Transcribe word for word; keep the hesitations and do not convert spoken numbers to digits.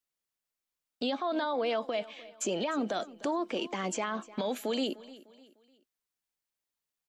以后呢，我也会尽量的多给大家谋福利。